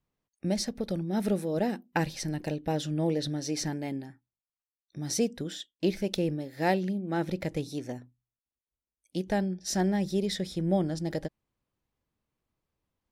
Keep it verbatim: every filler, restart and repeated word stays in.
Μέσα από τον μαύρο βορρά άρχισαν να καλπάζουν όλες μαζί σαν ένα. Μαζί τους ήρθε και η μεγάλη μαύρη καταιγίδα. Ήταν σαν να γύρισε ο χειμώνας να κατα...